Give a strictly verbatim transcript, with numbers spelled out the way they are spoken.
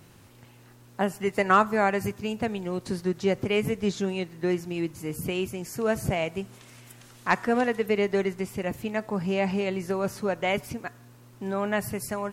Às dezenove horas e trinta minutos do dia treze de junho de dois mil e dezesseis, em sua sede, a Câmara de Vereadores de Serafina Corrêa realizou a sua décima nona sessão